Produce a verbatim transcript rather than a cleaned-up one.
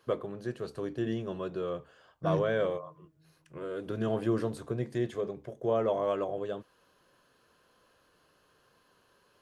bah, comme on disait, tu vois, storytelling en mode, euh, bah ouais, euh, euh, donner envie aux gens de se connecter, tu vois, donc pourquoi leur, leur envoyer un